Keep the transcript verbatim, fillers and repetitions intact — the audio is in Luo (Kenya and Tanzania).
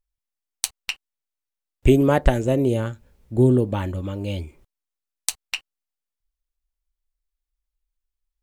Piny mar Tanzania golo bando mang'eny.